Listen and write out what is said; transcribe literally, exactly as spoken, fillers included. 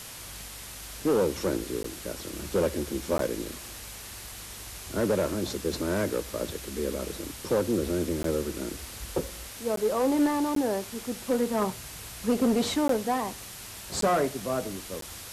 You're old friends, you and Catherine. I feel I can confide in you. I've got a hunch that this Niagara project could be about as important as anything I've ever done. You're the only man on earth who could pull it off. We can be sure of that. Sorry to bother you folks.